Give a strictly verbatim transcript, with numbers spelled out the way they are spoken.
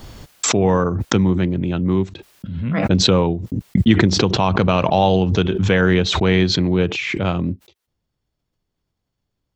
for the moving and the unmoved. Mm-hmm. Right. And so you can still talk about all of the various ways in which um,